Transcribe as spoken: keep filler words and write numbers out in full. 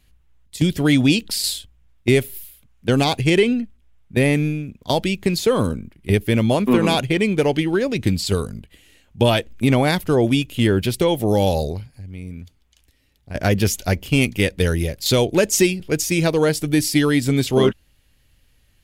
two, three weeks, if they're not hitting, then I'll be concerned. If in a month mm-hmm. they're not hitting, then I'll be really concerned. But, you know, after a week here, just overall, I mean, I, I just, I can't get there yet. So let's see. Let's see how the rest of this series and this road